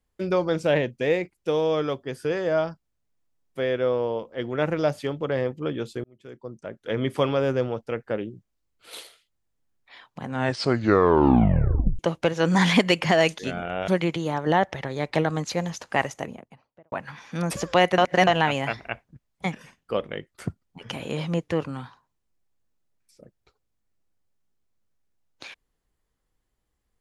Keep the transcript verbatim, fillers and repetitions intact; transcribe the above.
mensaje de texto, lo que sea, pero en una relación, por ejemplo, yo soy mucho de contacto. Es mi forma de demostrar cariño. Bueno, Eso ya. datos personales de cada quien. Ya. Preferiría hablar, pero ya que lo mencionas, tocar estaría bien. Pero bueno, no se puede tener todo en la vida. Correcto. Ok, es mi turno. Exacto.